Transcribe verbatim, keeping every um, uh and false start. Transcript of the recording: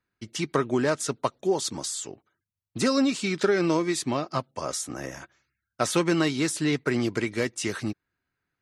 идти прогуляться по космосу. Дело не хитрое, но весьма опасное, особенно если пренебрегать техникой.